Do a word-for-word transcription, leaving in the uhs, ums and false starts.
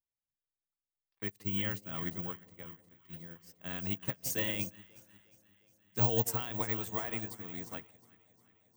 fifteen years now. We've been working together for fifteen years. And he kept saying the whole time when he was writing this movie, he's like,